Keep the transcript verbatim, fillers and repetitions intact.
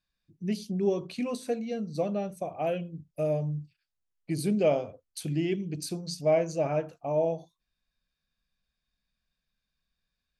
nicht nur Kilos verlieren, sondern vor allem ähm, gesünder zu leben, beziehungsweise halt auch